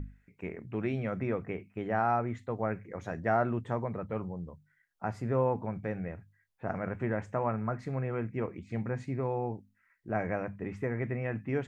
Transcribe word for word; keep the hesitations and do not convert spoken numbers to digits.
que Duriño, tío, que, que ya ha visto cualquier, o sea, ya ha luchado contra todo el mundo, ha sido contender, o sea, me refiero, ha estado al máximo nivel, tío, y siempre ha sido la característica que tenía el tío es